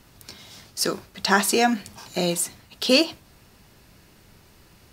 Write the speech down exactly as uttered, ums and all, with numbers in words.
So potassium is a K,